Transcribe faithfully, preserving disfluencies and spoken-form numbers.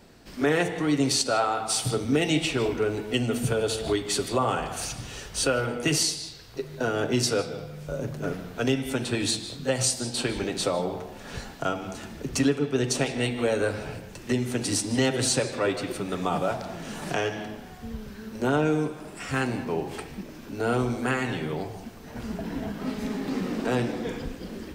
Mouth breathing starts for many children in the first weeks of life. So this uh, is a, a, a, an infant who's less than two minutes old, um, delivered with a technique where the, the infant is never separated from the mother, and no handbook, no manual, and